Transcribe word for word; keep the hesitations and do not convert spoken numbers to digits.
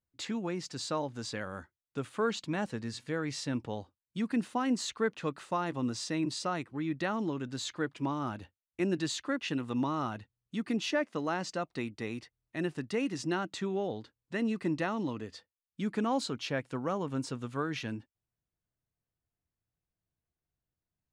Two ways to solve this error. The first method is very simple. You can find ScriptHook five on the same site where you downloaded the script mod. In the description of the mod, you can check the last update date, and if the date is not too old, then you can download it. You can also check the relevance of the version.